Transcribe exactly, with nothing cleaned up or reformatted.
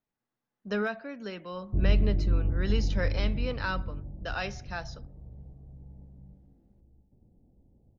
The record label Magnatune released her ambient album, "The Ice Castle".